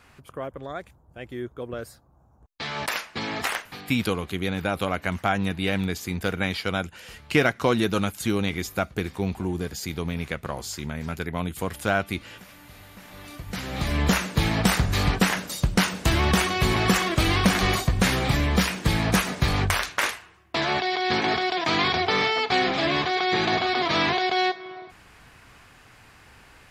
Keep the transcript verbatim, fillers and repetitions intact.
Subscribe and like. Thank you. God bless. Titolo che viene dato alla campagna di Amnesty International che raccoglie donazioni e che sta per concludersi domenica prossima. I matrimoni forzati